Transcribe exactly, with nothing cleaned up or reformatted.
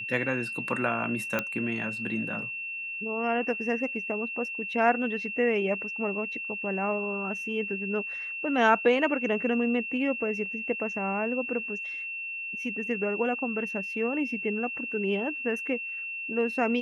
Te agradezco por la amistad que me has brindado. No, ahora tú que sabes que aquí estamos para escucharnos. Yo sí te veía pues como algo chico palado así, entonces no, pues me da pena porque eran que no muy metido para decirte si te pasaba algo, pero pues si te sirvió algo la conversación y si tienes la oportunidad, tú sabes que los amigos